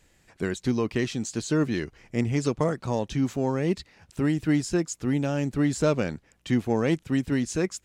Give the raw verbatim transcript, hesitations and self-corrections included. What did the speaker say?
There's two locations to serve you. In Hazel Park, call two four eight, three three six, three nine three seven, two four eight, three three six,